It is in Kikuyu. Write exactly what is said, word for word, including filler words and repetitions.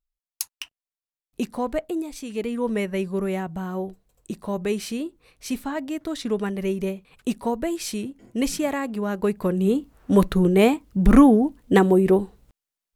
Ikombe inya cigĩrĩirwo metha igũrũ ya mbaũ. Ikombe ici cibangĩtwo cirũmanĩrĩire. Ikombe ici nĩ cia rangi wa ngoikoni, mũtune, blue na mũirũ.